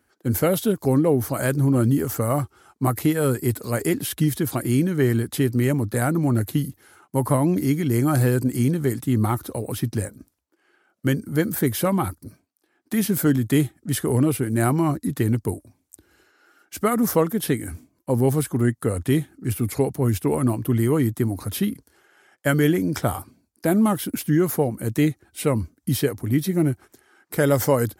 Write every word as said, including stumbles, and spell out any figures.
Den første grundlov fra atten niogfyrre markerede et reelt skifte fra enevælde til et mere moderne monarki, hvor kongen ikke længere havde den enevældige magt over sit land. Men hvem fik så magten? Det er selvfølgelig det, vi skal undersøge nærmere i denne bog. Spørger du Folketinget, og hvorfor skulle du ikke gøre det, hvis du tror på historien om, du lever i et demokrati, er meldingen klar. Danmarks styreform er det, som især politikerne kalder for et